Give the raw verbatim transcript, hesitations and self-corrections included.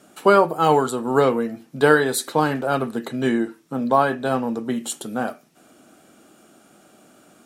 Twelve hours of rowing, Darius climbed out of the canoe and lied down on the beach to nap.